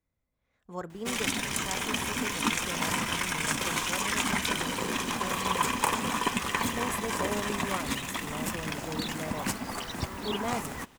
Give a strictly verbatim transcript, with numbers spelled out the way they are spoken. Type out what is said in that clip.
Vorbim despre șase sute de milioane de milioane. Astăzi de două milioane, estimează un zeu numeros. Urmează